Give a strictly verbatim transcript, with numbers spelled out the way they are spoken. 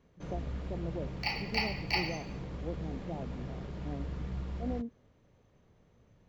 stuff from the work. You do have to figure out what kind of job you have, right? And then